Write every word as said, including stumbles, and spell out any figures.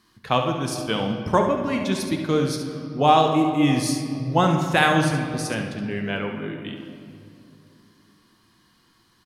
cover this film, probably just because while it is one thousand percent a nu metal movie,